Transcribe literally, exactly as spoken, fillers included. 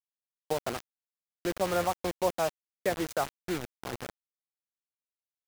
båtarna. Nu kommer en vattenbåt här. Ska jag visa hur man gör.